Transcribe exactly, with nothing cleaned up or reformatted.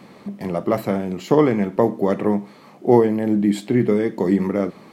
en la Plaza del Sol, en el Pau cuatro o en el distrito de Coimbra.